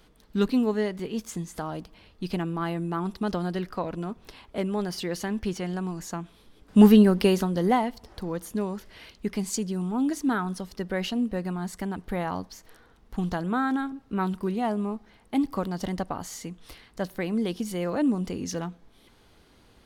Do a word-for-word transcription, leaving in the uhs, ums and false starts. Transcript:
Looking over the eastern side, you can admire Mount Madonna del Corno and Monastery of Saint Peter in Lamosa. Moving your gaze on the left, towards north, you can see the humongous mounts of the Brescian Bergamasca Prealps, Punta Almana, Mount Guglielmo, and Corna Trentapassi, that frame Lake Iseo and Monte Isola.